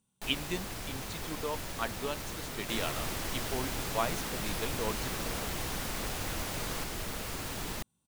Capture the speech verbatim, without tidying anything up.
Indian institute of advanced സ്റ്റഡിയാണ് ഇപ്പോൾ vice Regal ലോഡ്ജിലുള്ളത്.